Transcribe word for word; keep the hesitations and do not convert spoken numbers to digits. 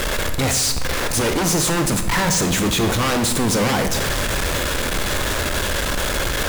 Yes, there is a sort of passage which inclines to the right.